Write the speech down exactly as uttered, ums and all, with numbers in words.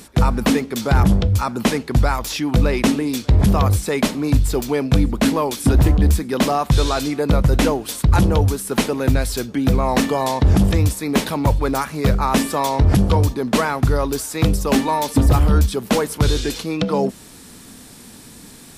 I've been thinking about, I've been thinking about you lately. Thoughts take me to when we were close. Addicted to your love, feel I need another dose. I know it's a feeling that should be long gone. Things seem to come up when I hear our song. Golden brown girl, it seems so long since I heard your voice. Where did the king go?